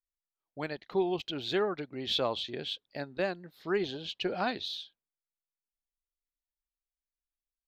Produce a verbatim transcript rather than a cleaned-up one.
when it cools to zero degrees Celsius and then freezes to ice.